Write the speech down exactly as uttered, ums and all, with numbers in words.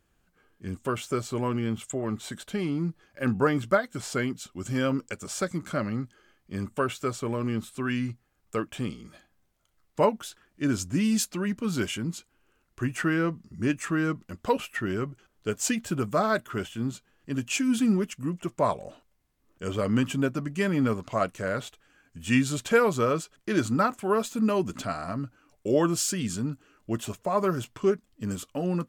in First Thessalonians four and sixteen, and brings back the saints with him at the second coming in First Thessalonians three thirteen. Folks, it is these three positions, pre-trib, mid-trib, and post-trib, that seek to divide Christians into choosing which group to follow. As I mentioned at the beginning of the podcast, Jesus tells us it is not for us to know the time or the season which the Father has put in his own